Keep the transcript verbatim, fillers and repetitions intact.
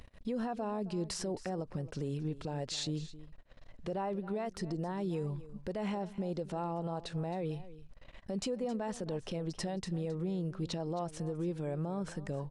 "You have argued so eloquently," replied she, "that I regret to deny you, but I have made a vow not to marry, until the ambassador can return to me a ring which I lost in the river a month ago."